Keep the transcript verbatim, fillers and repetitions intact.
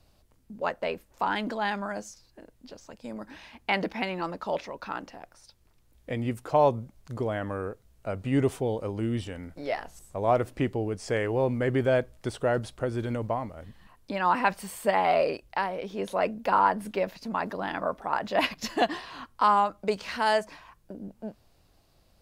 what they find glamorous, just like humor, and depending on the cultural context. And you've called glamour a beautiful illusion. Yes. A lot of people would say, well, maybe that describes President Obama. You know, I have to say, uh, he's like God's gift to my glamour project. uh, because